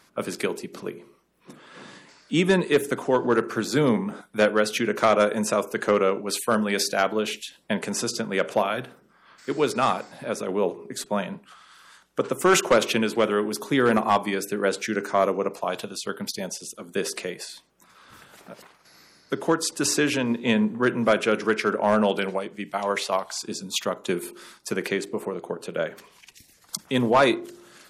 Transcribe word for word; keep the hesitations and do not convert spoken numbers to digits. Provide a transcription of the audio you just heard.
of his guilty plea. Even if the court were to presume that res judicata in South Dakota was firmly established and consistently applied, it was not, as I will explain. But the first question is whether it was clear and obvious that res judicata would apply to the circumstances of this case. The court's decision in, written by Judge Richard Arnold in White v. Bowersox is instructive to the case before the court today. In White,